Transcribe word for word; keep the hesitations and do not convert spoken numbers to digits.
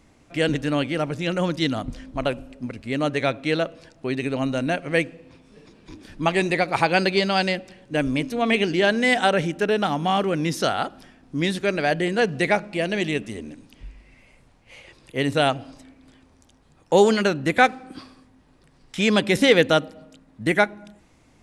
කියන්න හිතෙනවා කියලා අපේ සිංහලෙන් ඔහොම තියෙනවා. මට මට කියනවා දෙකක් කියලා කොයි දෙකද මන් දන්නේ නැහැ. හැබැයි මගෙන් දෙකක් අහගන්න කියනවානේ. දැන් මෙතුමා මේක ලියන්නේ අර හිතරෙන අමාරුව නිසා මිනිස්සු කරන වැඩේ ඉඳලා දෙකක් කියන්න මෙලිය තියෙන්නේ. ඒ නිසා ඔවුන්ට දෙකක් කීම කෙසේ වෙතත් දෙකක්